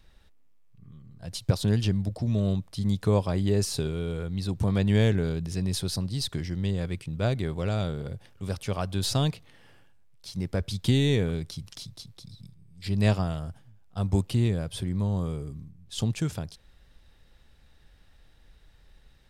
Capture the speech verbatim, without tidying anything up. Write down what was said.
À titre personnel, j'aime beaucoup mon petit Nikkor A I S euh, mise au point manuel euh, des années soixante-dix que je mets avec une bague. Euh, voilà, euh, l'ouverture à deux virgule cinq qui n'est pas piquée, euh, qui, qui, qui, qui génère un, un bokeh absolument euh, somptueux. Enfin, qui...